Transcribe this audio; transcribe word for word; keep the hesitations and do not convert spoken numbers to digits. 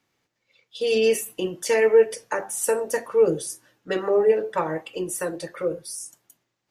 He is interred at Santa Cruz Memorial Park in Santa Cruz.